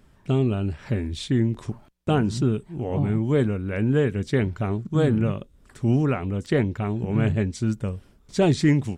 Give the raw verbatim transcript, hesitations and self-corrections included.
当然很辛苦，但是我们为了人类的健康、嗯、为了土壤的健康、嗯、我们很值得。再辛苦